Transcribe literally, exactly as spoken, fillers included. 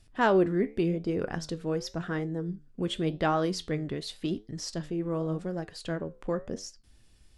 "How would root beer do?" asked a voice behind them, which made Dolly spring to his feet and Stuffy roll over like a startled porpoise.